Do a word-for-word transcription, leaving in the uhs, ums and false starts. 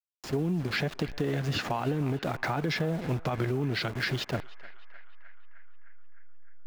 beschäftigte er sich vor allem mit akkadischer und babylonischer Geschichte.